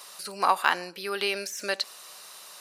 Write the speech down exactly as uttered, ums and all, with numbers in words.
Konsum auch an Bio-Lebensmitteln